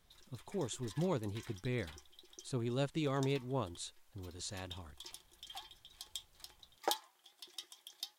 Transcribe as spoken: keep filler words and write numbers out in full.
of course, was more than he could bear, so he left the army at once and with a sad heart.